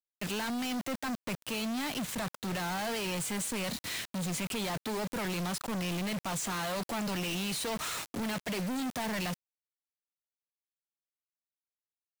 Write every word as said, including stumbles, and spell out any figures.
la mente tan pequeña y fracturada de ese ser. Nos dice que ya tuvo problemas con él en el pasado cuando le hizo una pregunta relacionada